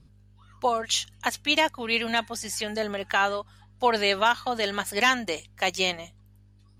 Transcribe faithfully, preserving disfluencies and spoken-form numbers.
Porsche aspira a cubrir una posición del mercado por debajo del más grande, Cayenne.